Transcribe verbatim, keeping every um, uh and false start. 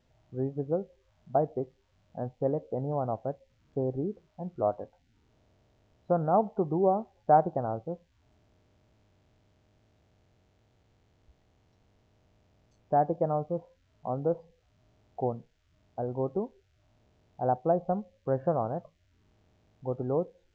Read results by picks and select any one of it, say read and plot it. So now to do a static analysis, static analysis on this cone, I'll go to, I'll apply some pressure on it, go to loads,